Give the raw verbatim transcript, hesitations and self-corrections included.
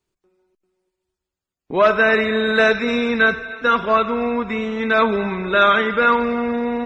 وذر الذين اتخذوا دينهم لعبا